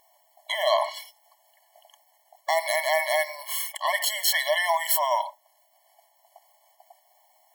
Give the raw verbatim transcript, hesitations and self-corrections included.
Yeah. And, and, and, and I keep saying that ain't only fault.